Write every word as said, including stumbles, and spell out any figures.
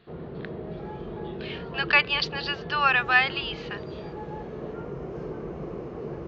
Ну конечно же здорово, Алиса.